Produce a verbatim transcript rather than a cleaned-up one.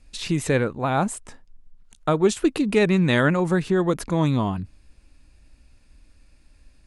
she said at last. "I wish we could get in there and overhear what's going on."